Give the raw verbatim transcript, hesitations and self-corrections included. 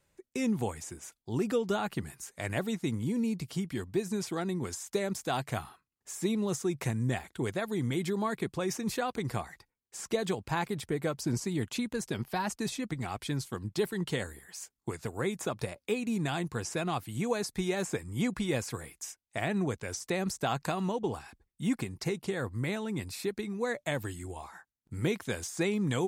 Invoices, legal documents, and everything you need to keep your business running with Stamps dot com. Seamlessly connect with every major marketplace and shopping cart. Schedule package pickups and see your cheapest and fastest shipping options from different carriers, with rates up to eighty-nine percent off U S P S and U P S rates. And with the Stamps dot com mobile app, you can take care of mailing and shipping wherever you are. Make the same no